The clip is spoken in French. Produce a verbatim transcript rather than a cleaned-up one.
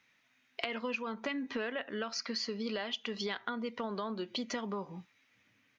Elle rejoint Temple lorsque ce village devient indépendant de Peterborough.